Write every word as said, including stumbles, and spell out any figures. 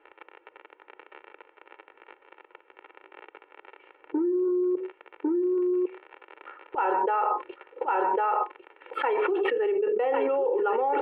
Guarda, guarda, sai, forse sarebbe bello la morte.